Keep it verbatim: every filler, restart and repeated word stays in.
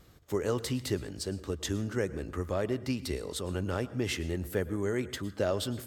For L T Timmons and Platoon Dregman provided details on a night mission in February two thousand